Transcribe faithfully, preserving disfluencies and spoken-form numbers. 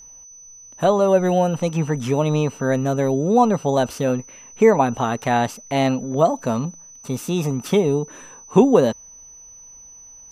Hello everyone, thank you for joining me for another wonderful episode here on my podcast, and welcome to Season two, Who Would've